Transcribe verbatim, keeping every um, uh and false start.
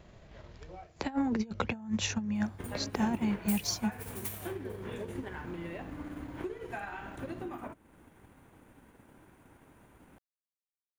Там, где клен шумел, старая версия.